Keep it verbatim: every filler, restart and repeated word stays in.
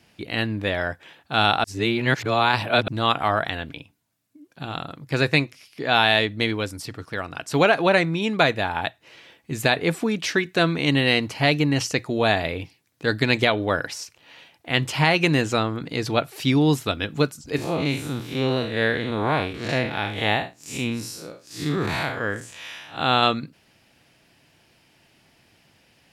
end there. Uh, the inertial not our enemy. Because um, I think I maybe wasn't super clear on that. So what I, what I mean by that is that if we treat them in an antagonistic way, they're going to get worse. Antagonism is what fuels them. It what's it, oh, you're very right. Um,